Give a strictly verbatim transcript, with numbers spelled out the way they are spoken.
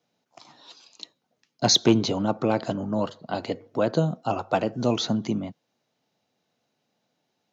Es penja una placa en honor a aquest poeta a la paret del sentiment.